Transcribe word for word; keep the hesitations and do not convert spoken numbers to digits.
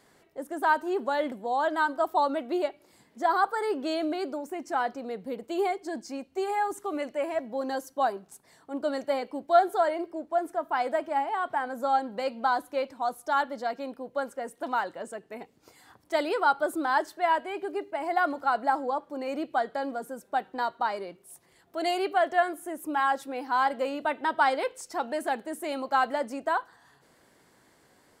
इसके साथ ही world war नाम का फॉर्मेट भी है, जहां पर एक गेम में दो से चार टीमें भिड़ती हैं। जो जीतती है उसको मिलते हैं बोनस पॉइंट्स, उनको मिलते हैं कूपन्स। और इन कूपन्स का फायदा क्या है, आप अमेजॉन, बिग बास्केट, हॉटस्टार पे जाके इन कूपन्स का इस्तेमाल कर सकते हैं। चलिए वापस मैच पे आते हैं, क्योंकि पहला मुकाबला हुआ पुनेरी पल्टन वर्सेस पटना पायरेट्स। पुनेरी पल्टन इस मैच में हार गई, पटना पायरेट्स छब्बीस अड़तीस से मुकाबला जीता।